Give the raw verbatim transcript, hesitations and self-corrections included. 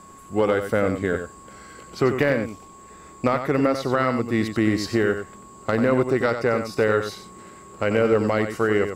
what I found here. So again, not going to mess around with these bees here. I know what they got downstairs. I know they're mite free of